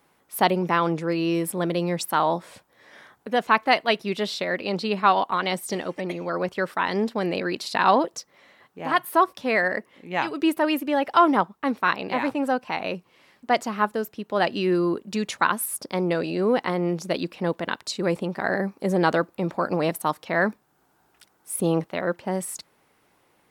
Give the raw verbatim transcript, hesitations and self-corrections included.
setting boundaries, limiting yourself. The fact that, like you just shared, Angie, how honest and open you were with your friend when they reached out, yeah. that's self-care. Yeah. It would be so easy to be like, oh, no, I'm fine. Yeah. Everything's okay. But to have those people that you do trust and know you and that you can open up to, I think are is another important way of self-care. Seeing a therapist.